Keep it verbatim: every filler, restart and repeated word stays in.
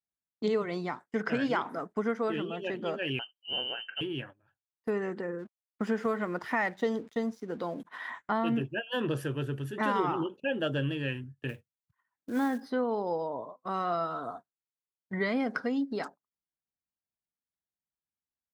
也有人养，就是可以养的，不是说什么这个可以养的。对对对，不是说什么太珍珍惜的动物。嗯，对对，那那不是不是不是，就是我们看到的那个，对。那就呃，人也可以养。